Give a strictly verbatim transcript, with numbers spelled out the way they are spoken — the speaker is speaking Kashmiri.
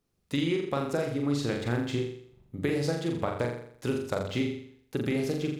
تیٖر پنژہ یِم أسۍ رچھان چھِ بیٚیہِ ہسا چھِ بطخ تٕرٛہ ژتجی تہٕ بیٚیہِ ہسا چھِ